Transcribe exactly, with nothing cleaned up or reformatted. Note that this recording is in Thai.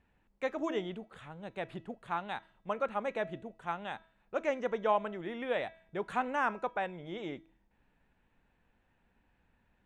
แกก็พูดอย่างนี้ทุกครั้งอ่ะแกผิดทุกครั้งอ่ะมันก็ทำให้แกผิดทุกครั้งอ่ะแล้วแกยังจะไปยอมมันอยู่เรื่อยๆอ่ะเดี๋ยวครั้งหน้ามันก็เป็นอย่างนี้อีก